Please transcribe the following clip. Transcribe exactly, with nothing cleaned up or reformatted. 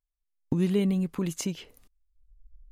Udlændingepolitik.